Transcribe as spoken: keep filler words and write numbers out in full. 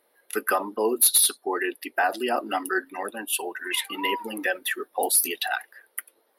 The gunboats supported the badly outnumbered Northern soldiers, enabling them to repulse the attack.